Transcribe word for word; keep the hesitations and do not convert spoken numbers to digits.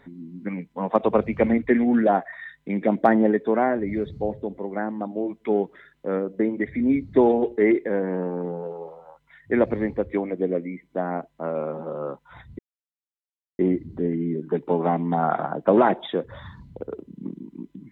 non ho fatto praticamente nulla in campagna elettorale, io ho esposto un programma molto eh, ben definito e, eh, e la presentazione della lista eh, e dei, del programma Taulacci.